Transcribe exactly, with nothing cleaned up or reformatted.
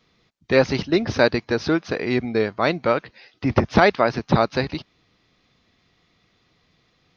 Der sich linksseitig der Sülzer ebene Weinberg diente zeitweise tatsächlich